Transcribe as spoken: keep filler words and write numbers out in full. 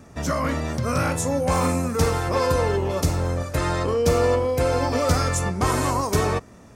Joey, that's wonderful.